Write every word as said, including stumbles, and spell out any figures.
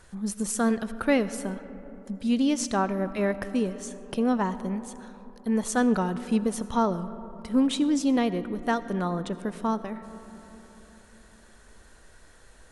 was the son of Creusa, the beauteous daughter of Erechtheus, king of Athens, and the sun god Phoebus Apollo, to whom she was united without the knowledge of her father.